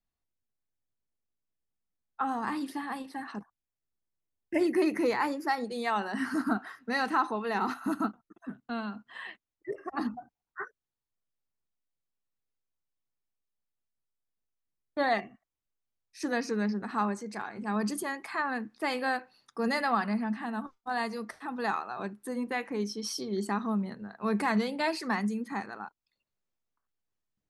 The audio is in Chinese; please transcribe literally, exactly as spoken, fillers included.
哦，爱一帆，爱一帆，好的，可以，可以，可以，爱一帆一定要的，没有他活不了。嗯，对，是的，是的，是的。好，我去找一下。我之前看了，在一个国内的网站上看的，后来就看不了了。我最近再可以去续一下后面的，我感觉应该是蛮精彩的了。